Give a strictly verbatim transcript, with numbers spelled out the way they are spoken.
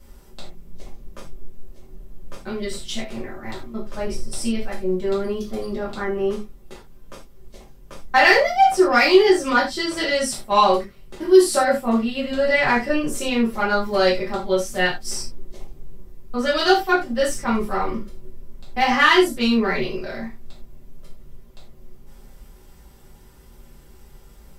I'm just checking around the place to see if I can do anything, don't mind me. I don't think it's rain as much as it is fog. It was so foggy the other day, I couldn't see in front of, like, a couple of steps. I was like, where the fuck did this come from? It has been raining, though.